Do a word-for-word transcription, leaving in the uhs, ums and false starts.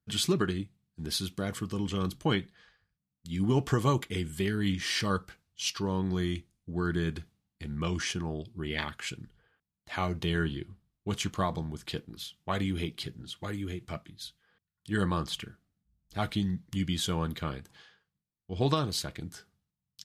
religious liberty, and this is Bradford Littlejohn's point, you will provoke a very sharp, strongly worded, emotional reaction. How dare you? What's your problem with kittens? Why do you hate kittens? Why do you hate puppies? You're a monster. How can you be so unkind? Well, hold on a second.